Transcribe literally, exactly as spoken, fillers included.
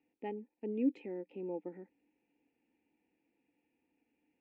Then a new terror came over her.